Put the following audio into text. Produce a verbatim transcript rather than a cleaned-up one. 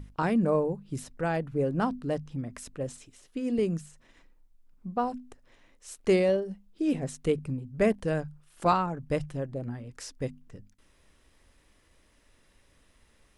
I know his pride will not let him express his feelings, but still he has taken it better, far better than I expected.